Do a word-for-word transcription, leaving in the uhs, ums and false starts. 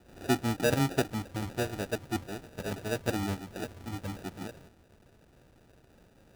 presentaron circunstancias de aquest procés per a la seva seriositat i intensïtat.